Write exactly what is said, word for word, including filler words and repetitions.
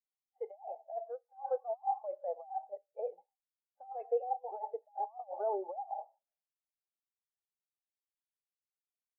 today. That just sounds like the last place I left. It, it sounds like they implemented that model really well.